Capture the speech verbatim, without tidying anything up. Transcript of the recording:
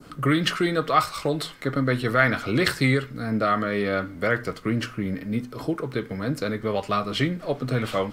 Greenscreen op de achtergrond. Ik heb een beetje weinig licht hier en daarmee uh, werkt dat greenscreen niet goed op dit moment. En ik wil wat laten zien op mijn telefoon.